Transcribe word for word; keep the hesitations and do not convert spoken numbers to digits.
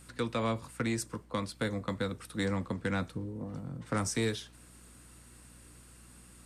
porque ele estava a referir-se porque quando se pega um campeão português num campeonato uh, francês,